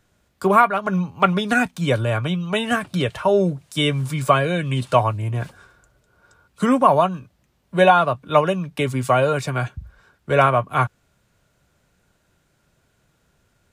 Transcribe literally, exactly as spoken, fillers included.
คือภาพลักษณ์มันมันไม่น่าเกลียดเลยไม่ไม่น่าเกลียดเท่าเกม Free Fire ในตอนนี้เนี่ยคือรู้เปล่าว่าเวลาแบบเราเล่นเกม Free Fire ใช่ไหมเวลาแบบอ่ะ